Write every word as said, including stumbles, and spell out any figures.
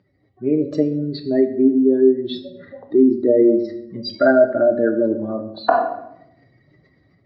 Many teens make videos these days inspired by their role models.